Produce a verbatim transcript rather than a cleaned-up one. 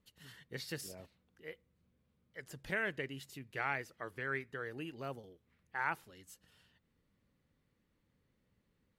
It's just yeah. it, it's apparent that these two guys are very they're elite level athletes.